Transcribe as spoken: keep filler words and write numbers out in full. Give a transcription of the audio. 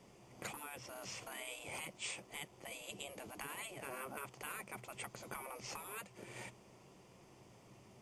closes the hatch at the end of the day, um, after dark, after the chooks have gone inside.